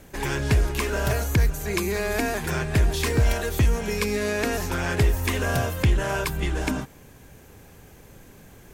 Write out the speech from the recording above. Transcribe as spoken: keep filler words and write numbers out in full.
Goddamn killer, sexy, yeah. Goddamn she need to feel me, yeah. Sorry, feel her, feel her, feel her.